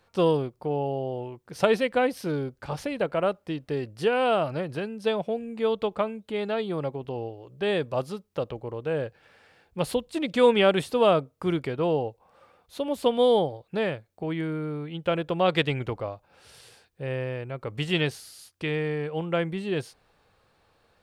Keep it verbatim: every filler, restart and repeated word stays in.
とこう再生回数稼いだからって言ってじゃあね全然本業と関係ないようなことでバズったところで、まあ、そっちに興味ある人は来るけどそもそもねこういうインターネットマーケティングとか、えー、なんかビジネス系オンラインビジネス